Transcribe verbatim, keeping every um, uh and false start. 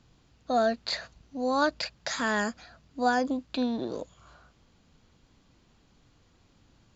But what can one do?